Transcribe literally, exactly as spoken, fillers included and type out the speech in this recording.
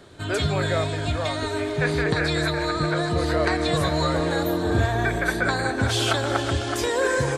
This one got me drunk. This one got me drunk right here.